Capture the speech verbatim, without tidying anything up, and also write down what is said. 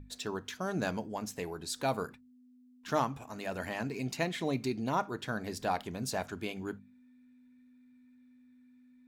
to return them once they were discovered. Trump, on the other hand, intentionally did not return his documents after being re-